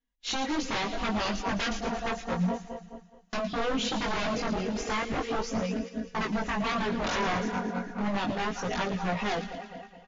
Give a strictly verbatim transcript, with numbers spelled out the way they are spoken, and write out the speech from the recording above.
She herself had lost the best of husbands, and here she began to weep so profusely that it was a wonder her eyes were not melted out of her head.